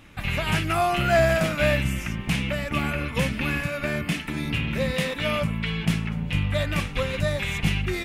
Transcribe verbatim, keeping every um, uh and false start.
No le ves, pero algo mueve en tu interior que no puedes